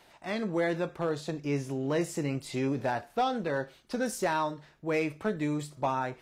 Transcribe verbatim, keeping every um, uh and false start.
and where the person is listening to that thunder to the sound wave produced by